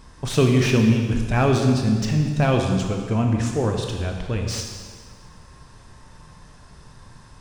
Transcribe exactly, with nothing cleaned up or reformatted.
Also you shall meet with thousands and ten thousands who have gone before us to that place.